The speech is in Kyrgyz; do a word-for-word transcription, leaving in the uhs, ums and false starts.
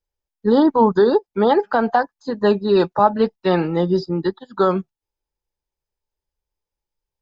Лейблди мен ВКонтактедеги пабликтин негизинде түзгөм.